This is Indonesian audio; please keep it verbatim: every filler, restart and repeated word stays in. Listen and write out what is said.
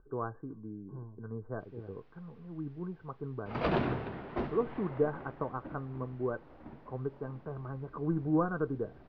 situasi di hmm. Indonesia gitu. Yeah. Kan ini wibu nih semakin banyak. Lo sudah atau akan membuat komik yang temanya kewibuan atau tidak?